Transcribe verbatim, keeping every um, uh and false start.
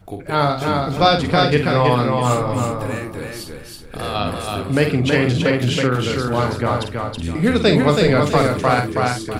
uh, glad you kind of hit it on uh, uh, making changes, making sure that it's God's God's. Here's the thing. One thing I try to practice